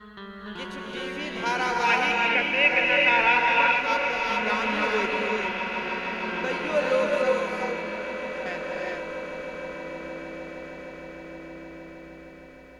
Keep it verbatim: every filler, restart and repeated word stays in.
TV धारावाहिक कतेक नकारात्मक आगामी होइत तैयो लोक सब